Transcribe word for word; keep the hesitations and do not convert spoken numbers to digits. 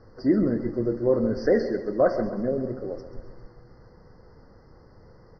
активную и плодотворную сессию под вашим умелым руководством.